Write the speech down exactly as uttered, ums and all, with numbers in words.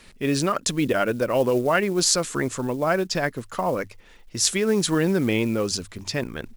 It is not to be doubted that although Whitey was suffering from a light attack of colic, his feelings were in the main those of contentment.